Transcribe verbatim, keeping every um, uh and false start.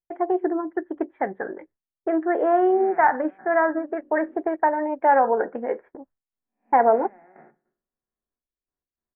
থাকে শুধুমাত্র চিকিৎসার জন্য, কিন্তু এই রা- বিশ্ব রাজনীতির পরিস্থিতির কারণে এটার অবনতি হয়েছে। হ্যাঁ, বলো।